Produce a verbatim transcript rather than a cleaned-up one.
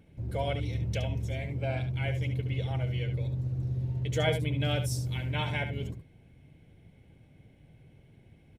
gaudy and dumb thing that I think could be on a vehicle. It drives me nuts. I'm not happy with